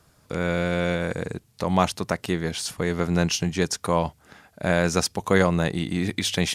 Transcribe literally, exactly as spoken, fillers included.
to masz to takie, wiesz, swoje wewnętrzne dziecko zaspokojone i, i, i szczęśliwe.